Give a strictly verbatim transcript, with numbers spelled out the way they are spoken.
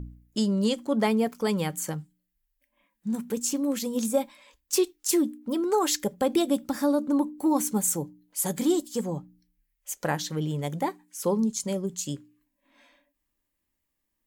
и никуда не отклоняться. Но почему же нельзя чуть-чуть, немножко побегать по холодному космосу, согреть его? Спрашивали иногда солнечные лучи.